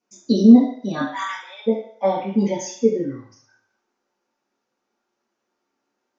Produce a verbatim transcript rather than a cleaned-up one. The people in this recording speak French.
In et un parallèle à l'Université de Londres.